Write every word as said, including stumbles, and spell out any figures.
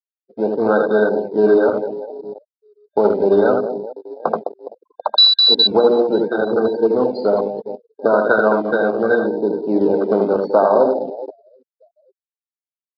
Right there in the studio for the video. It's waiting for the transmitter signal, so now I turn on the transmitter, you can see everything goes solid.